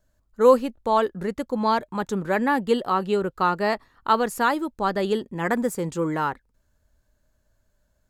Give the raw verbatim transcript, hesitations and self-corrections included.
ரோஹித் பால், ரிதுகுமார் மற்றும் ரன்னா கில் ஆகியோருக்காக அவர் சாய்வுப் பாதையில் நடந்து சென்றுள்ளார்.